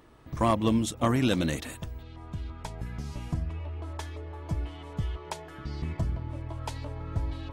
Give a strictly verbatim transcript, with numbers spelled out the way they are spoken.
Problems are eliminated.